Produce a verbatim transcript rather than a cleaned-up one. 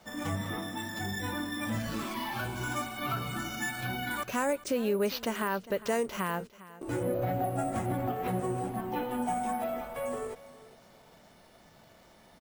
Character you wish to have but don't have.